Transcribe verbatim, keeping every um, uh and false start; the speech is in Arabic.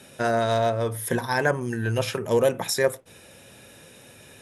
آه، في العالم لنشر الأوراق البحثية.